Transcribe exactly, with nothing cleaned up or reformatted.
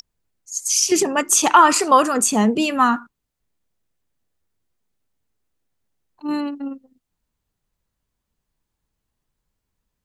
是什么钱？哦，是某种钱币吗？嗯，